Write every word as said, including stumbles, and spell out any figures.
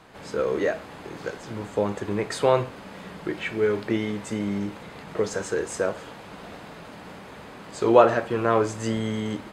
So yeah, let's move on to the next one, which will be the processor itself. So what I have here now is the